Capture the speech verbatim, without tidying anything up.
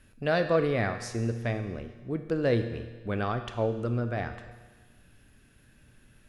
Nobody else in the family would believe me when I told them about it.